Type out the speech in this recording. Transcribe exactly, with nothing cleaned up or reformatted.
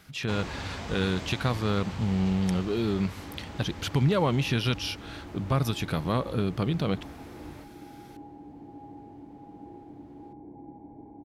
ciekawe, znaczy przypomniała mi się rzecz bardzo ciekawa. Pamiętam, jak